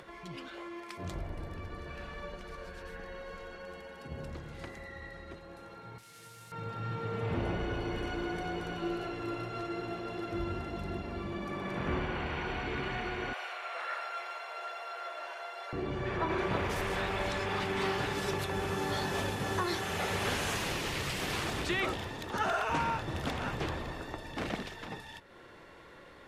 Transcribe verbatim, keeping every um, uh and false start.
Jake!